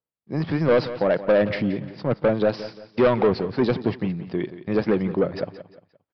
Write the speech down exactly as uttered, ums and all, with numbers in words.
Then pushing the walls for like per entry, so my parents just didn't want to go also, so they just pushed me into it, and just let me go by myself.